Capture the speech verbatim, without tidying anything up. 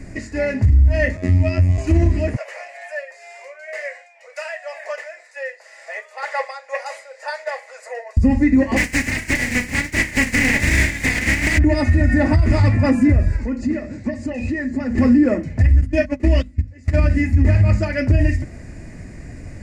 Ich denn? Ey, du hast zu größer fünfzig. Und nein, doch vernünftig. Ey, fucker Mann, du hast eine Tanga-Frisur. So wie du aussiehst. Du hast dir die Haare abrasiert. Und hier wirst du auf jeden Fall verlieren. Es ist mir bewusst, ich höre diesen Rapper sagen, bin ich...